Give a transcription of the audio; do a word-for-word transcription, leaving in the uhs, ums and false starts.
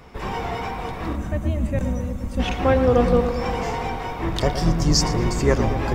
Ходи, Инферно, я тебя шпаню разок. Какие диски, Инферно?